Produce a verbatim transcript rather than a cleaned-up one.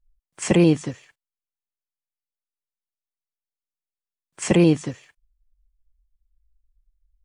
Friður. Friður.